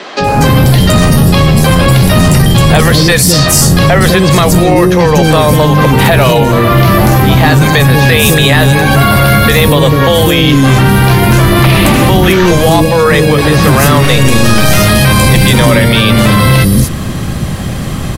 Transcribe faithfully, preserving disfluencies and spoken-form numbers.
Ever since, ever since my war turtle fell in love with Geppetto, he hasn't been the same. He hasn't been able to fully, fully cooperate with his surroundings, if you know what I mean.